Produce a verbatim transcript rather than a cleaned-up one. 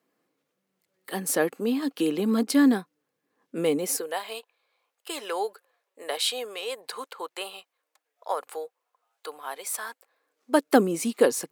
Concert میں اکیلے مت جانا۔ میں نے سنا ہے کہ لوگ نشے میں دھت ہوتے ہیں اور وہ تمہارے ساتھ بدتمیزی کر سکتے۔